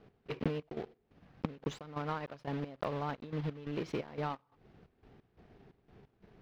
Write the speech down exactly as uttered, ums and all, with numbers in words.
niin kuin, niin kuin sanoin aikaisemmin, että ollaan inhimillisiä ja